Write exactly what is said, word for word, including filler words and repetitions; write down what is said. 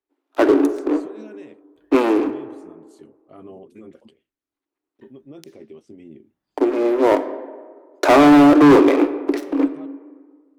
あるんですね。それがね、うん、名物なんですよ。あの、なんだっけ。な, なんて書いてますメニューに。これはターローメンですね。